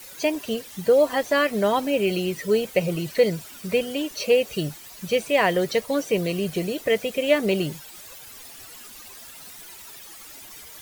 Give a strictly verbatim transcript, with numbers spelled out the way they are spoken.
बच्चन की दो हज़ार नौ में रिलीज हुई पहली फिल्म दिल्ली छह थी, जिसे आलोचकों से मिली जुली प्रतिक्रिया मिली।